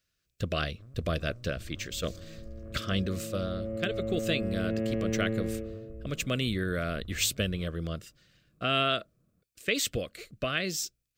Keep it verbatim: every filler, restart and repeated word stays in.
to buy to buy that uh, feature. So kind of uh, kind of a cool thing uh, to keep on track of how much money you're uh, you're spending every month. Uh, Facebook buys